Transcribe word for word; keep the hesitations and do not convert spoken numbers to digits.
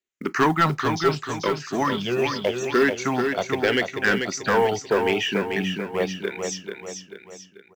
The program consists of four years of spiritual, academic, and pastoral formation in residence.